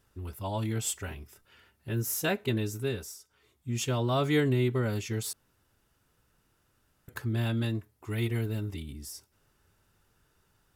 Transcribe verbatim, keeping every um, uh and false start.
with all your strength. And second is this, you shall love your neighbor as yourself. Commandment greater than these.